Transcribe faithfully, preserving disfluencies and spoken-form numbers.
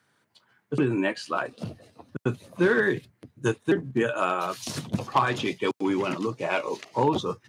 Let's go to the next slide. The third, the third uh, project that we want to look at, or proposal,